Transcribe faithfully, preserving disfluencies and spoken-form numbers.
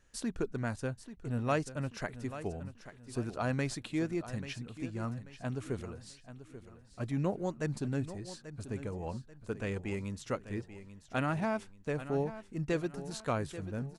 put the matter in a light and attractive form, so that I may secure the attention of the young and the frivolous. I do not want them to notice, as they go on, that they are being instructed, and I have, therefore, endeavoured to disguise from them